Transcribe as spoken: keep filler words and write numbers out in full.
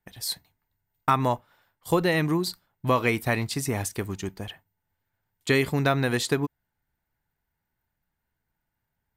برسونیم. اما خود امروز واقعی ترین چیزی هست که وجود داره. جایی خوندم نوشته بود